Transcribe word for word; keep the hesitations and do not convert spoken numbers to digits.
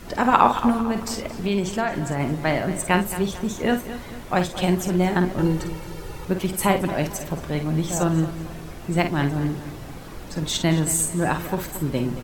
Aber auch nur mit wenig Leuten sein, weil uns ganz wichtig ist, euch kennenzulernen und wirklich Zeit mit euch zu verbringen und nicht so ein, wie sagt man, so ein, so ein schnelles null acht fünfzehn Ding.